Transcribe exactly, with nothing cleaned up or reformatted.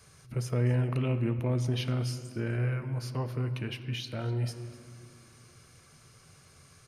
پسرای انقلابی و بازنشسته مسافرکش بیشتر نیست؟